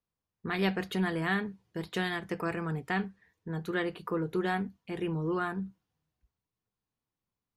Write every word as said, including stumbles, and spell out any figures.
Maila pertsonalean, pertsonen arteko harremanetan, naturarekiko loturan, herri moduan...